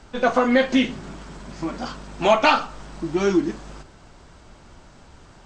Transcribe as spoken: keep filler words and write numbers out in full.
dafa metti moo tax moo tax ku jooyul it